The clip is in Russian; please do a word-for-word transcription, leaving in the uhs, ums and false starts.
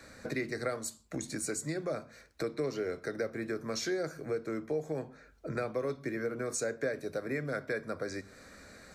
Третий храм спустится с неба, то тоже, когда придет Машиах, в эту эпоху, наоборот, перевернется опять это время, опять на позицию.